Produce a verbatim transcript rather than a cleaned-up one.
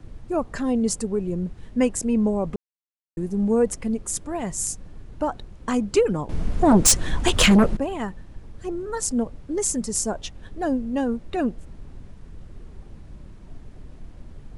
Your kindness to William makes me more obliged to you than words can express. But I do not want, I cannot bear. I must not listen to such. No, no, don't